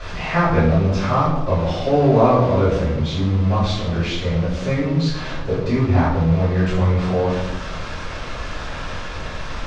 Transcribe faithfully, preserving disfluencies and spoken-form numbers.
happen on top of a whole lot of other things. You must understand the things that do happen when you're twenty-four.